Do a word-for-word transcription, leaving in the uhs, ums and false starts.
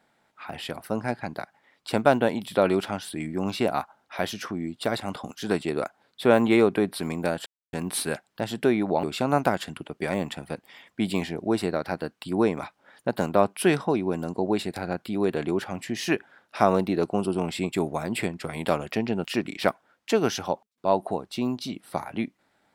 还是要分开看待。前半段一直到刘长死于雍县啊，还是处于加强统治的阶段，虽然也有对子民的仁慈，但是对于王有相当大程度的表演成分，毕竟是威胁到他的地位嘛。那等到最后一位能够威胁他的地位的刘长去世，汉文帝的工作重心就完全转移到了真正的治理上。这个时候包括经济、法律